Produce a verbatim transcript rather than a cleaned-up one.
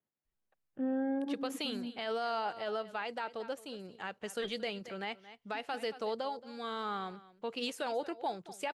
Tipo assim, Hum, ela ela vai dar toda assim, a pessoa de dentro, né? Vai fazer toda uma, porque isso é outro ponto. Se a